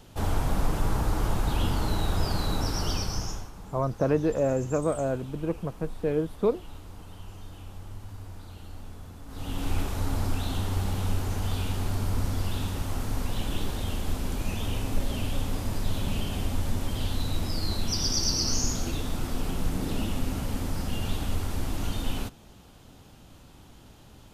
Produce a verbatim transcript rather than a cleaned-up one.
هو انت ريد آه جافا آه بيدروك ما فيهاش ريدستون؟